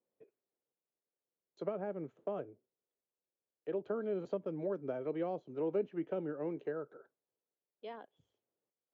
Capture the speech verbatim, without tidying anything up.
It's about having fun. It'll turn into something more than that. It'll be awesome. It'll eventually become your own character. Yes.